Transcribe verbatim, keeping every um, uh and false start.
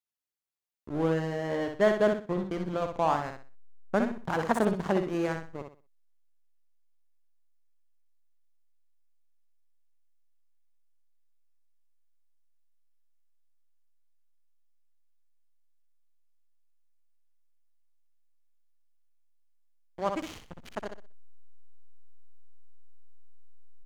وده ده الفرونت اند اللي هو القاعه يعني. فانت على حسب انت حابب ايه يعني. هو مفيش